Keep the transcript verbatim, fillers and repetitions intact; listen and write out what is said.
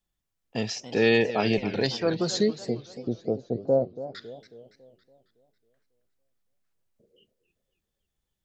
Este, hay el Regio, algo así. Sí, justo cerca.